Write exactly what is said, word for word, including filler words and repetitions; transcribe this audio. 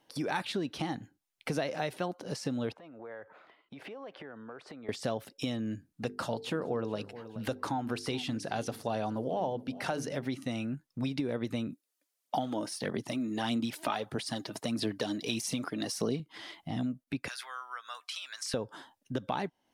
you actually can. Because I, I felt a similar thing where you feel like you're immersing yourself in the culture or like the conversations as a fly on the wall, because everything, we do everything, almost everything, ninety-five percent of things are done asynchronously, and because we're a remote team. And so the byproduct